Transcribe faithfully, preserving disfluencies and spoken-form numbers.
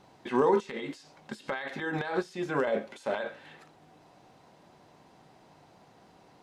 it rotates, the spectator never sees the red set,